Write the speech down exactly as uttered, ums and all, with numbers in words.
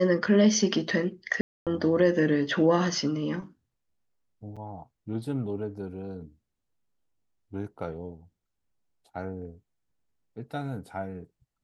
이제는 클래식이 된 그런 노래들을 좋아하시네요. 뭔가 요즘 노래들은 왜일까요? 잘, 일단은 잘